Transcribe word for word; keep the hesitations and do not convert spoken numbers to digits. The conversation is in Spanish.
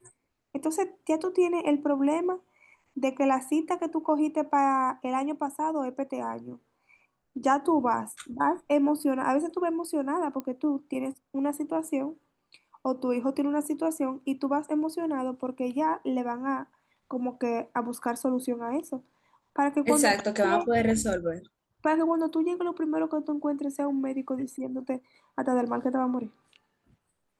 Entonces ya tú tienes el problema de que la cita que tú cogiste para el año pasado es para este año. Ya tú vas, vas emocionada. A veces tú vas emocionada porque tú tienes una situación o tu hijo tiene una situación y tú vas emocionado porque ya le van a como que a buscar solución a eso. Para que cuando, Exacto, que van a poder resolver. Para que cuando tú llegues lo primero que tú encuentres sea un médico diciéndote hasta del mal que te va a morir.